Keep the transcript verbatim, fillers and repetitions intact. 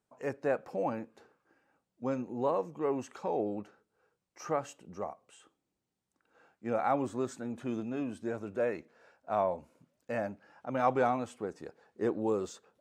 At that point, when love grows cold, trust drops. You know, I was listening to the news the other day, uh, and I mean, I'll be honest with you, it was